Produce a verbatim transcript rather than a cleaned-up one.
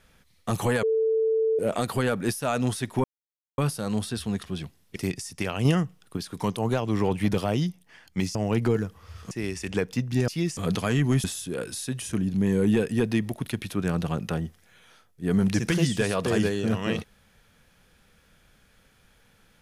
Incroyable. Euh, incroyable. Et ça a annoncé quoi? Ça a annoncé son explosion. C'était rien. Parce que quand on regarde aujourd'hui Drahi, mais on rigole. C'est de la petite bière. Euh, Drahi, oui, c'est du solide. Mais il euh, y a, y a des, beaucoup de capitaux derrière Drahi. Il y a même des pays derrière Drahi. Oui.